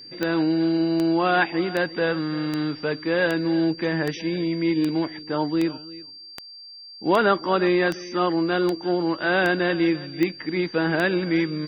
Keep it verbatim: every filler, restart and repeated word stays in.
واحدة فكانوا كهشيم المحتضر ولقد يسرنا القرآن للذكر فهل من